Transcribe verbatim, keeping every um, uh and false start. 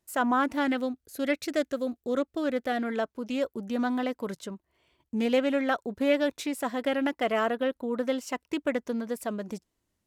സമാധാനവും സുരക്ഷിതത്വവും ഉറപ്പുവരുത്താനുള്ള പുതിയ ഉദ്യമങ്ങളെക്കുറിച്ചും നിലവിലുള്ള ഉഭയകക്ഷി സഹകരണ കരാറുകൾ കൂടുതൽ ശക്തിപ്പെടുത്തുന്നത് സംബന്ധിച്ചും